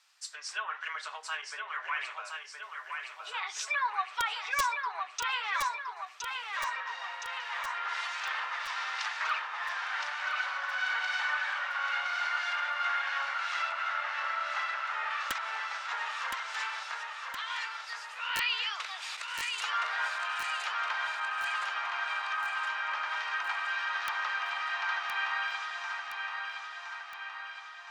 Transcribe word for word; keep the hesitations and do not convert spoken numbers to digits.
It's been snowing pretty much the whole time he's been here whining about it. Yeah, snow will fight. You're all going down. You're all going down. I'll destroy you. Destroy you.